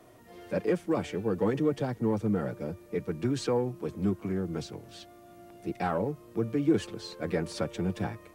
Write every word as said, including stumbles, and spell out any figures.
that if Russia were going to attack North America, it would do so with nuclear missiles. The Arrow would be useless against such an attack.